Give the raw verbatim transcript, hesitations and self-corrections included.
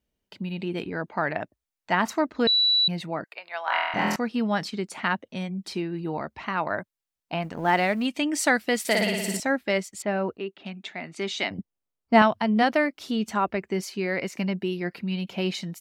community that you're a part of. That's where Pluto is his work in your life. That's where he wants you to tap into your power and let anything surface that needs to surface so it can transition. Now, another key topic this year is going to be your communications